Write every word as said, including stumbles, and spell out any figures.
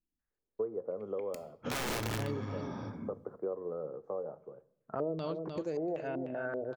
هوية فاهم اللي هو ايوه. اخترت اختيار آه، صايع شوية. اه انا قلت كده ايه، آه،